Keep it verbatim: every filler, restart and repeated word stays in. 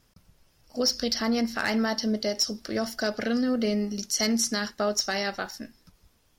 Großbritannien vereinbarte mit der Zbrojovka Brno den Lizenznachbau zweier Waffen.